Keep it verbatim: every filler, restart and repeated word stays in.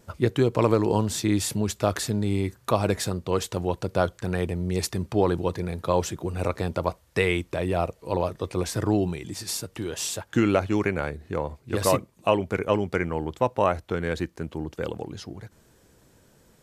Ja työpalvelu on siis muistaakseni kahdeksantoista vuotta täyttäneiden miesten puolivuotinen kausi, kun he rakentavat teitä ja ovat tällaisessa ruumiillisessa työssä. Kyllä, juuri näin, joo. Joka ja on sit... alun, perin, alun perin ollut vapaaehtoinen ja sitten tullut velvollisuuden.